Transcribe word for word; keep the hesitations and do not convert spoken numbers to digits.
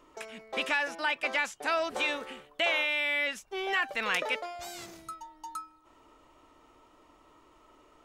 Because, like I just told you, there's nothing like it.